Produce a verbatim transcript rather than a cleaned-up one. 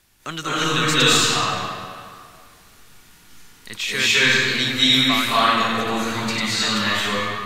Under the Windows tab, it should, it should leave you find all the contents in the network.